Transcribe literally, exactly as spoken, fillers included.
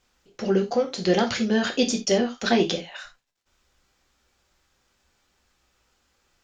pour le compte de l'imprimeur-éditeur Draeger.